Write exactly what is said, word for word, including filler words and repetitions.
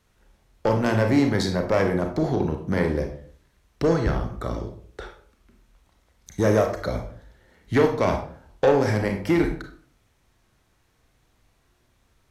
on näinä viimeisinä päivinä puhunut meille Pojan kautta. Ja jatkaa, joka olle hänen kirk...